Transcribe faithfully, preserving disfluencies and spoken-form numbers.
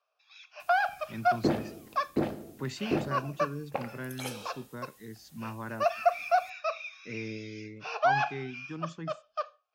Entonces, pues sí, o sea, muchas veces comprar en el súper es más barato. Eh, aunque yo no soy